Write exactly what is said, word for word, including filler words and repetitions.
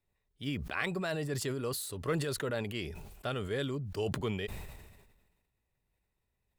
ఈ bank manager చెవిలో శుభ్రం చేసుకోడానికి తన వేలు దోపుకుంది.